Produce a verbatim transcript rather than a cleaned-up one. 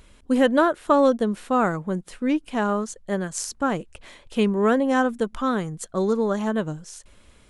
We had not followed them far when three cows and a spike came running out of the pines a little ahead of us.